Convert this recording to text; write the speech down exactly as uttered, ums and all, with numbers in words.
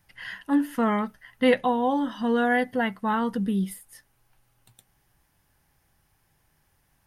On fourth, they all hollered like wild beasts.